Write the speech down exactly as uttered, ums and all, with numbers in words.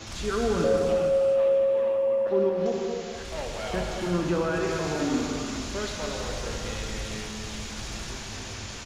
يخشعون قلوبهم تسكن جوارحهم